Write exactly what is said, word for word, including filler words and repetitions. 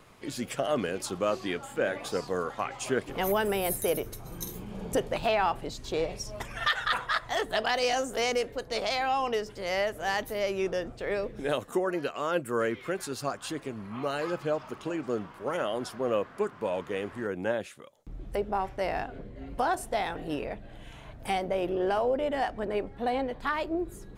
Crazy comments about the effects of her hot chicken. And one man said it took the hair off his chest. Somebody else said it put the hair on his chest. I tell you the truth. Now, according to Andre, Prince's hot chicken might have helped the Cleveland Browns win a football game here in Nashville. They bought their bus down here, and they loaded up when they were playing the Titans.